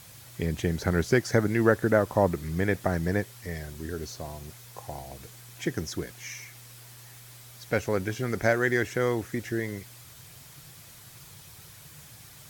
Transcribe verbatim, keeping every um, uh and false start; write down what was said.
And James Hunter six have a new record out called Minute by Minute, and we heard a song called Chicken Switch. Special edition of the Pat Radio Show featuring